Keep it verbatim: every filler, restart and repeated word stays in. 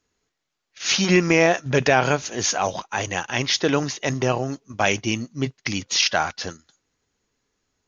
Vielmehr bedarf es auch einer Einstellungsänderung bei den Mitgliedstaaten.